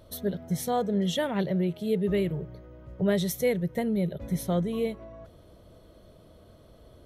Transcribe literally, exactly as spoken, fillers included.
بالاقتصاد من الجامعة الأمريكية ببيروت، وماجستير بالتنمية الاقتصادية